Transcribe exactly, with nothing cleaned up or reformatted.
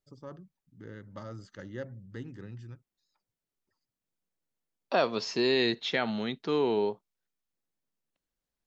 sabe? É, básica. E é bem grande, né? É, você tinha muito.